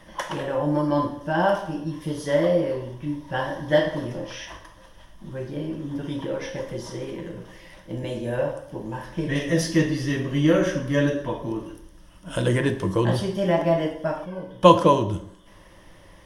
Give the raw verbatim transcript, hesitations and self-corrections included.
Et alors au moment de Pâques, il faisait euh, du pain, de la brioche. Vous voyez, une brioche qu'elle faisait euh, meilleure pour marquer. Mais est-ce qu'elle disait brioche ou galette pas caude? Ah, la galette pas caude. Ah, c'était la galette pas caude. Pas caude.